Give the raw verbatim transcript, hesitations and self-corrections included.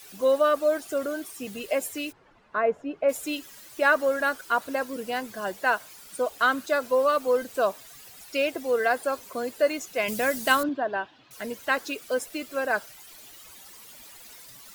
Goa board सोडून CBSE, ICSE त्या बोर्डाक आपल्या भुरग्यांक घालता सो आमच्या गोवा बोर्डचो स्टेट बोर्डाचो खंय तरी स्टँडर्ड डावन जाला आनी ताची अस्तित्व राख